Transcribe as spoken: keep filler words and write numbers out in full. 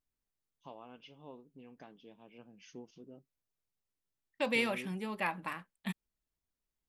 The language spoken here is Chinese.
跑完了之后那种感觉还是很舒服的。特别有成就感吧。